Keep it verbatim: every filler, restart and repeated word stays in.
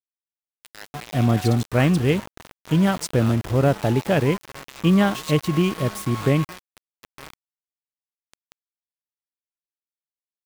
Amazon prime ᱨᱮ ᱤᱧᱟᱜ ᱯᱮᱢᱮᱱᱴ ᱦᱚᱨᱟ ᱛᱟᱹᱞᱤᱠᱟ ᱨᱮ ᱤᱧᱟᱜ H D F C bank